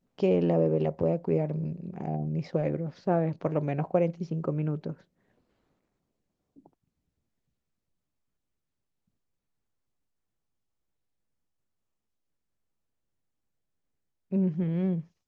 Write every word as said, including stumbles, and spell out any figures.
que la bebé la pueda cuidar mm, a mi suegro, ¿sabes? Por lo menos cuarenta y cinco minutos. Ujú.